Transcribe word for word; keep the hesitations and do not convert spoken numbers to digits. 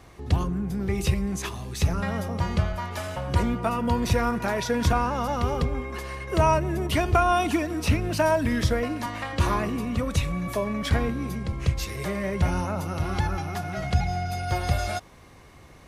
梦里青草香，你把梦想带身上，蓝天白云，青山绿水，还有清风吹斜阳。